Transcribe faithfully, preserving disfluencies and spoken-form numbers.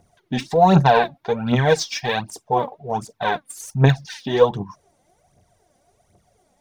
Before that, the nearest transport was at Smithfield.